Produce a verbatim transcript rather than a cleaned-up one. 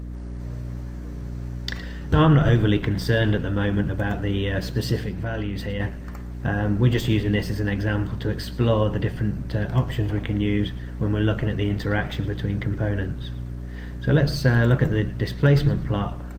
Now, I'm not overly concerned at the moment about the uh, specific values here. Um, we're just using this as an example to explore the different uh, options we can use when we're looking at the interaction between components. So let's uh, look at the displacement plot